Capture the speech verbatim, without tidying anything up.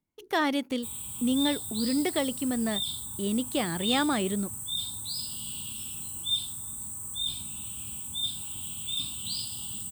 ഇക്കാര്യത്തിൽ നിങ്ങൾ ഉരുണ്ടുകളിക്കുമെന്ന് എനിക്ക് അറിയാമായിരുന്നു.